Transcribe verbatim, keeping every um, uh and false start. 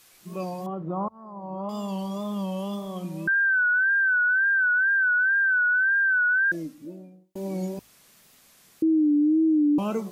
بازان